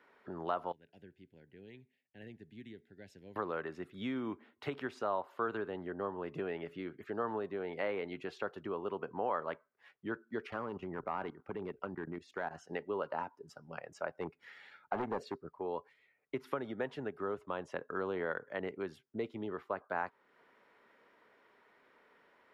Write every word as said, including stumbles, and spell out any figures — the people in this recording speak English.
level that other people are doing. And I think the beauty of progressive overload is if you take yourself further than you're normally doing, if you if you're normally doing A and you just start to do a little bit more, like you're you're challenging your body, you're putting it under new stress, and it will adapt in some way. And so I think I think that's super cool. It's funny, you mentioned the growth mindset earlier, and it was making me reflect back